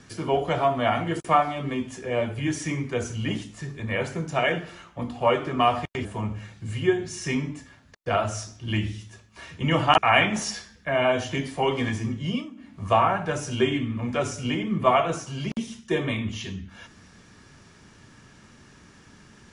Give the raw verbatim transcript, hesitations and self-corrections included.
Letzte Woche haben wir angefangen mit äh, Wir sind das Licht, den ersten Teil, und heute mache ich von Wir sind das Licht. In Johannes eins äh, steht Folgendes: In ihm war das Leben und das Leben war das Licht der Menschen.